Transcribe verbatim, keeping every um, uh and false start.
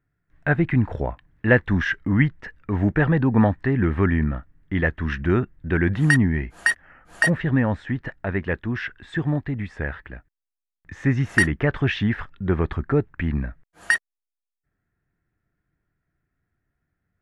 Avec une croix, la touche huit vous permet d'augmenter le volume et la touche deux de le diminuer. Confirmez ensuite avec la touche surmontée du cercle. Saisissez les quatre chiffres de votre code PIN.